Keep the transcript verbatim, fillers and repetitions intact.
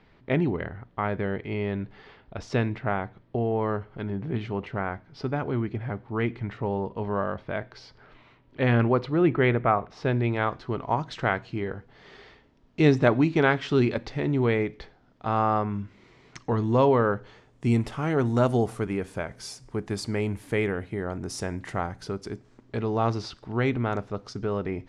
anywhere, either in a send track or an individual track. So that way we can have great control over our effects. And what's really great about sending out to an aux track here is that we can actually attenuate um, or lower the entire level for the effects with this main fader here on the send track. So it's, it, it allows us a great amount of flexibility